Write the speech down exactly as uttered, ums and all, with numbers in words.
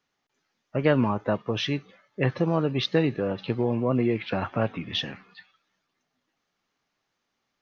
اگر مودب باشید احتمال بیشتری دارد که به عنوان یک رهبر دیده شوید.